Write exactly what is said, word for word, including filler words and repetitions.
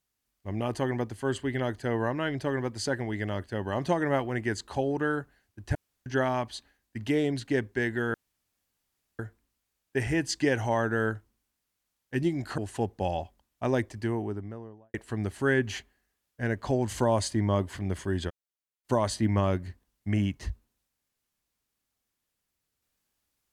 I'm not talking about the first week in October. I'm not even talking about the second week in October. I'm talking about when it gets colder, the temperature drops, the games get bigger, the hits get harder, and you can curl football. I like to do it with a Miller Lite from the fridge and a cold Frosty mug from the freezer. Frosty mug, meat.